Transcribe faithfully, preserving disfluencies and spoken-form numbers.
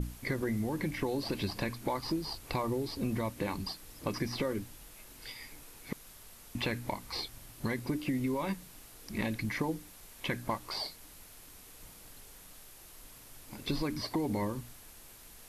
covering more controls such as text boxes, toggles, and drop-downs. Let's get started. Checkbox. Right-click your U I, add control, checkbox. Just like the scroll bar,